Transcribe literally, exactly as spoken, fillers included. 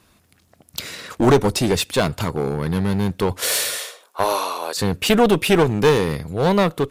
오래 버티기가 쉽지 않다고. 왜냐면은 또 아, 지금 피로도 피로인데 워낙 또